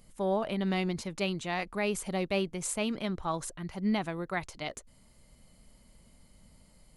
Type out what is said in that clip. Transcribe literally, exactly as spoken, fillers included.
For, in a moment of danger, Grace had obeyed this same impulse and had never regretted it.